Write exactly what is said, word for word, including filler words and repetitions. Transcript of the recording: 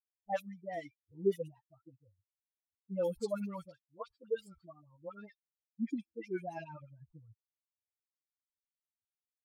every day living that fucking thing. You know, so when we're like, what's the business model? What are they? You can figure that out eventually.